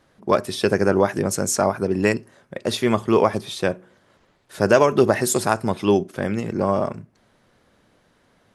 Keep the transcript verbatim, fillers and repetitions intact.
وقت الشتاء كده لوحدي مثلا الساعة واحدة بالليل، ما يبقاش في مخلوق واحد في الشارع. فده برضو بحسه ساعات مطلوب، فاهمني اللي هو